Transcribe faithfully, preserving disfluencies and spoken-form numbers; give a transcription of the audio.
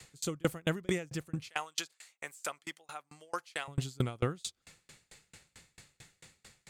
so different. Everybody has different challenges, and some people have more challenges than others.